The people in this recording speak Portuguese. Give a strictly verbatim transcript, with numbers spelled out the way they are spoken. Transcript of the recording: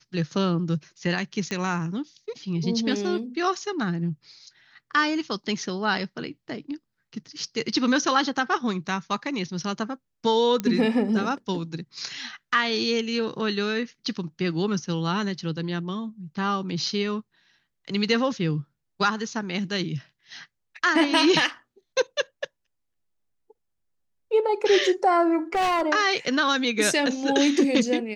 blefando? Será que, sei lá... não- Enfim, a gente pensa no Uhum. pior cenário. Aí ele falou, tem celular? Eu falei, tenho. Que tristeza. Tipo, meu celular já tava ruim, tá? Foca nisso. Meu celular tava podre, tava podre. Aí ele olhou e, tipo, pegou meu celular, né? Tirou da minha mão e tal, mexeu. Ele me devolveu. Guarda essa merda aí. Aí, Inacreditável, cara. aí, não, amiga, Isso é muito Rio de Janeiro.